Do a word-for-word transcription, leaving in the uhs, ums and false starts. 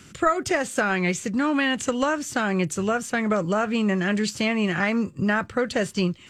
protest song. I said, no, man, it's a love song. It's a love song about loving and understanding. I'm not protesting.